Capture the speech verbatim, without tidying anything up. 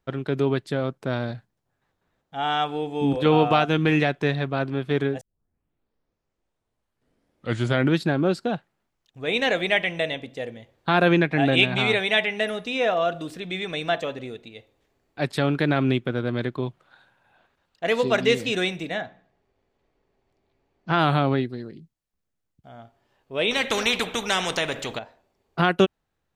और उनका दो बच्चा होता है, हाँ वो वो जो वो आ, बाद में मिल जाते हैं बाद में फिर। अच्छा, सैंडविच नाम है उसका। वही ना, रवीना टंडन है पिक्चर में। हाँ, रवीना आ, टंडन है, एक बीवी हाँ। रवीना टंडन होती है और दूसरी बीवी महिमा चौधरी होती है। अच्छा, उनका नाम नहीं पता था मेरे को। अरे वो परदेश की चलिए। हीरोइन थी ना। हाँ हाँ, वही वही वही। हाँ, वही ना, टोनी टुक टुक नाम होता है बच्चों का। हाँ,